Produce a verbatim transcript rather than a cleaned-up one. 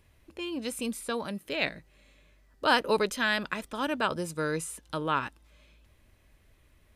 I think it just seems so unfair. But over time, I've thought about this verse a lot.